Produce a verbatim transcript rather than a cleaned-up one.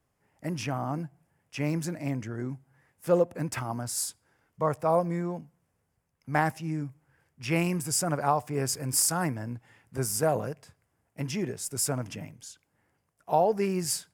and John, James and Andrew, Philip and Thomas, Bartholomew, Matthew, James the son of Alphaeus, and Simon the Zealot, and Judas the son of James. All these